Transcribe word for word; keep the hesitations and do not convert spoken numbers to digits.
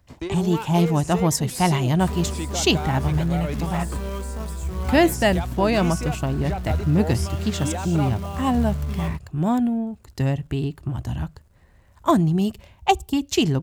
Elég hely volt ahhoz, hogy felálljanak és sétálva menjenek tovább. Közben folyamatosan jöttek mögöttük is az újabb állatkák, manók, törpék, madarak. Anni még egy-két csillogó